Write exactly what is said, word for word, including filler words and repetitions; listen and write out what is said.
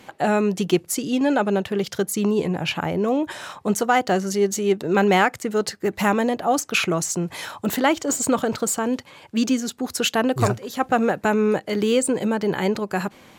Ähm, die gibt sie ihnen, aber natürlich tritt sie nie in Erscheinung und so weiter. Also sie, sie, man merkt, sie wird permanent ausgeschlossen. Und vielleicht ist es noch interessant, wie dieses Buch zustande kommt. Ja. Ich habe beim, beim Lesen immer den Eindruck gehabt,